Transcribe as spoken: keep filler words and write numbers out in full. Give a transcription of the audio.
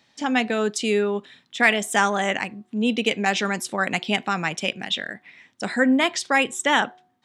Time I go to try to sell it, I need to get measurements for it and I can't find my tape measure. So her next right step